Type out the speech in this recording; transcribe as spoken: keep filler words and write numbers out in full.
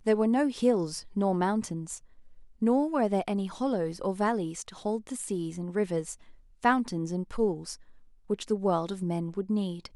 There were no hills nor mountains, nor were there any hollows or valleys to hold the seas and rivers, fountains and pools, which the world of men would need.